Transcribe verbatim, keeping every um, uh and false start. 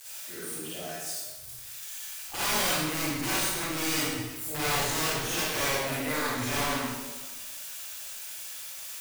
Beautiful shots. I am being desperately for Sergio and Eric Jones.